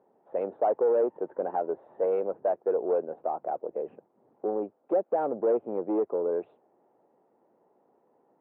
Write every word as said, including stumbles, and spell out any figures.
same cycle rates, it's going to have the same effect that it would in a stock application. When we get down to braking a vehicle, there's